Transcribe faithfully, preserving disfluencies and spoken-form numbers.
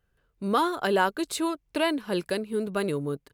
ماہ علاقہٕ چھُ ترٛٮ۪ن حلقن ہُنٛد بنیومُت۔